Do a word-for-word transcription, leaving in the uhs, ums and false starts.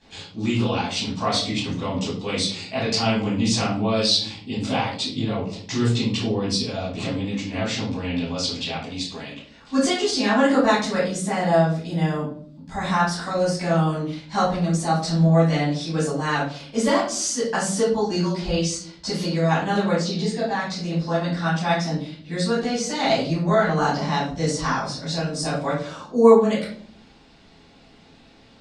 legal action, prosecution of Gome took place at a time when Nissan was, in fact, you know, drifting towards uh, becoming an international brand and less of a Japanese brand. What's interesting, I want to go back to what you said of, you know, perhaps Carlos Ghosn helping himself to more than he was allowed. Is that a simple legal case to figure out? In other words, you just go back to the employment contracts and here's what they say. You weren't allowed to have this house or so on and so forth. Or when it